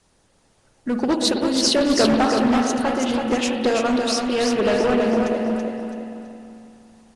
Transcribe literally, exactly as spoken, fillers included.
Le groupe se positionne comme partenaire stratégique d'acheteur industriel de l'agroalimentaire.